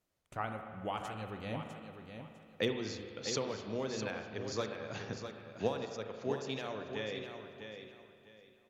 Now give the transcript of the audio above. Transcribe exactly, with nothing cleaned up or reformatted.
kind of watching every game? Watching every game? It was it so was much more than so that. It was like, it was like one, it's like a fourteen-hour day.